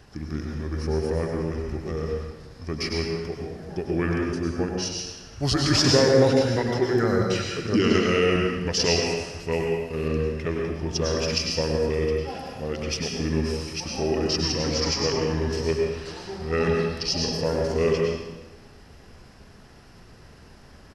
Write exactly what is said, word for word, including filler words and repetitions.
Could have been maybe four or five really, but uh, eventually got, got the win with three points. Was it just about lacking that cutting edge? Yeah, um, myself, felt, uh, Kevin a couple of times, just the final third, like just not good enough, just the quality sometimes, just not good enough for, um, just in that final third.